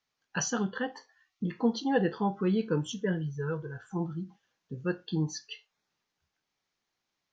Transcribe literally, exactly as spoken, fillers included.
À sa retraite, il continua d'être employé comme superviseur de la fonderie de Votkinsk.